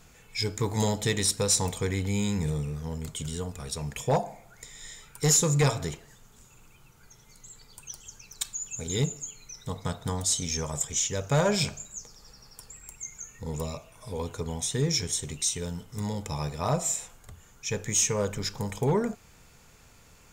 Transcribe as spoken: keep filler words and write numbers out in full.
Je peux augmenter l'espace entre les lignes en utilisant par exemple trois et sauvegarder. Vous voyez? Donc maintenant, si je rafraîchis la page, on va recommencer. Je sélectionne mon paragraphe, j'appuie sur la touche contrôle.